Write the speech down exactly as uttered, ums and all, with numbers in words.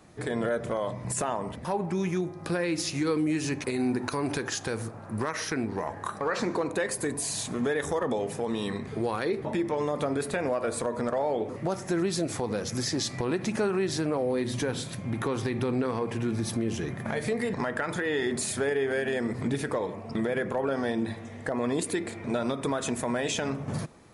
In retro sound. How do you place your music in the context of Russian rock? Russian context, it's very horrible for me. Why? People not understand what is rock and roll. What's the reason for this? This is political reason, or it's just because they don't know how to do this music? I think in my country it's very, very difficult. Very problem in communistic, not too much information.